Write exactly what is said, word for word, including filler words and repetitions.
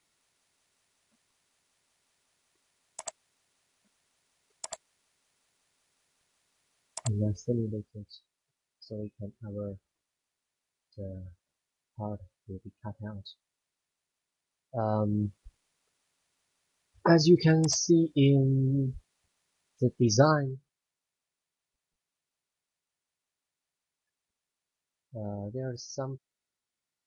Lacerated, so we can avoid the part will be cut out. Um, as you can see in the design, uh, there are some